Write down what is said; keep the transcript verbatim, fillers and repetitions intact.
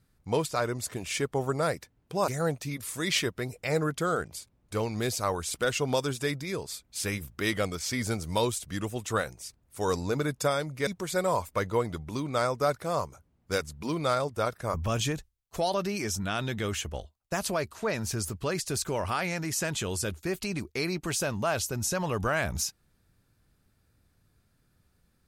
Most items can ship overnight, plus guaranteed free shipping and returns. Don't miss our special Mother's Day deals. Save big on the season's most beautiful trends. For a limited time, get fifty percent off by going to Blue Nile dot com. That's Blue Nile dot com. Budget? Quality is non-negotiable. That's why Quince is the place to score high-end essentials at fifty to eighty percent less than similar brands.